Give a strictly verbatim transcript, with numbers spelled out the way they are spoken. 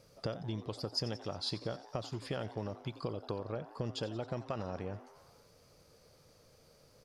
Di impostazione classica, ha sul fianco una piccola torre con cella campanaria.